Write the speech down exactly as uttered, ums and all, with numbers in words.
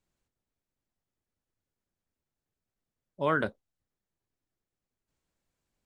Old.